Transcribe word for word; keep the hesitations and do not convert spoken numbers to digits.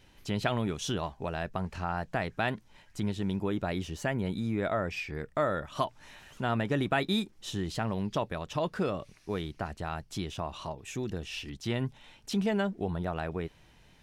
今天香龙有事哦，我来帮他代班。今天是民国一百一十三年一月二十二号。那每个礼拜一是香龙照表超课为大家介绍好书的时间。今天呢，我们要来为